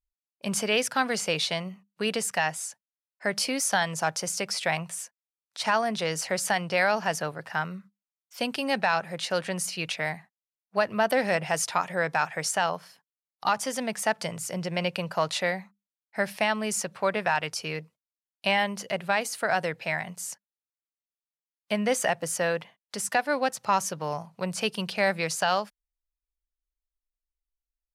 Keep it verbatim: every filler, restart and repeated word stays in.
In today's conversation, we discuss her two sons' autistic strengths, challenges her son Daryl has overcome, thinking about her children's future, what motherhood has taught her about herself, autism acceptance in Dominican culture, her family's supportive attitude, and advice for other parents. In this episode, discover what's possible when taking care of yourself